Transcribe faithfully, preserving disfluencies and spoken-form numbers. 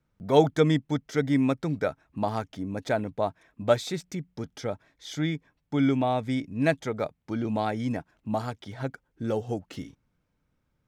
ꯒꯧꯇꯃꯤꯄꯨꯇ꯭ꯔꯒꯤ ꯃꯇꯨꯡꯗ ꯃꯍꯥꯛꯀꯤ ꯃꯆꯥꯅꯨꯄꯥ ꯚꯁꯤꯁꯇꯤꯄꯨꯇ꯭ꯔ ꯁ꯭ꯔꯤ ꯄꯨꯂꯃꯥꯕꯤ ꯅꯠꯇ꯭ꯔꯒ ꯄꯨꯂꯨꯃꯥꯌꯤꯅ ꯃꯍꯥꯛꯀꯤ ꯍꯛ ꯂꯧꯍꯧꯈꯤ꯫